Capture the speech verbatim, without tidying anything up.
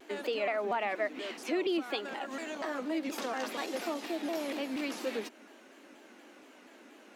theater or whatever. Who do you think of? Uh, movie stars like Nicole Kidman, maybe Reese Witherspoon.